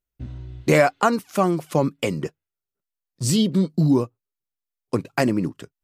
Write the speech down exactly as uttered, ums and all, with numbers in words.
Der Anfang vom Ende. Sieben Uhr und eine Minute.